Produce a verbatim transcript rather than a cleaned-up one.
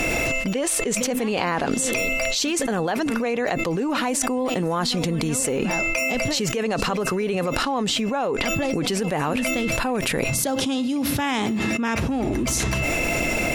This is Tiffany Adams. She's an eleventh grader at Ballou High School in Washington, D C She's giving a public reading of a poem she wrote, which is about poetry. So can you find my poems?